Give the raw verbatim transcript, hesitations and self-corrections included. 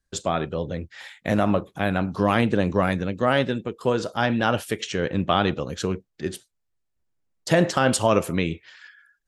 bodybuilding, and I'm a, and I'm grinding and grinding and grinding because I'm not a fixture in bodybuilding. So it, it's ten times harder for me